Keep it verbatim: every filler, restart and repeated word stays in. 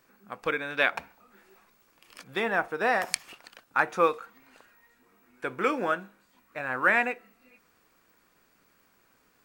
I put it into that one. Then after that, I took the blue one and I ran it